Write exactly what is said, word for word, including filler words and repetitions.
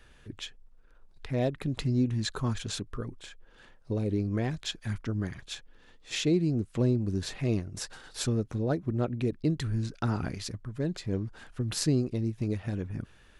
Tad continued his cautious approach, lighting match after match, shading the flame with his hands so that the light would not get into his eyes and prevent him from seeing anything ahead of him.